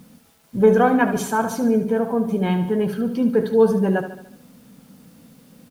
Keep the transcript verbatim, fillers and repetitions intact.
Vedrò inabissarsi un intero continente nei flutti impetuosi della